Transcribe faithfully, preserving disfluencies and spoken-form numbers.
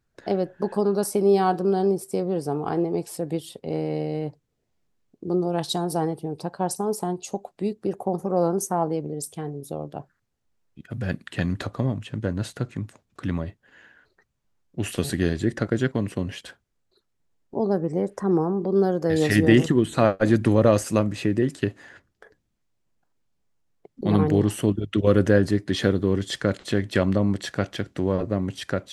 Evet, bu konuda senin yardımlarını isteyebiliriz ama annem ekstra bir eee bununla uğraşacağını zannetmiyorum. Takarsan sen çok büyük bir konfor alanı sağlayabiliriz kendimize orada. Ya ben kendim takamam canım. Ben nasıl takayım klimayı? Ustası gelecek takacak onu sonuçta. Olabilir, tamam. Bunları da Ya şey değil yazıyorum. ki bu sadece duvara asılan bir şey değil ki. Onun Yani borusu oluyor. Duvara delecek, dışarı doğru çıkartacak. Camdan mı çıkartacak, duvardan mı çıkartacak?